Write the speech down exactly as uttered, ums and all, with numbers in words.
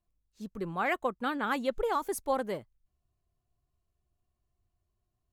இப்படி மழை கொட்டினா நான் எப்படி ஆபீஸ் போறது?